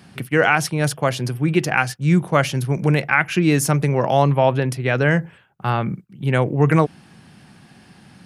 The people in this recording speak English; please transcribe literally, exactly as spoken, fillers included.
If you're asking us questions, if we get to ask you questions, when, when it actually is something we're all involved in together, um, you know, we're going to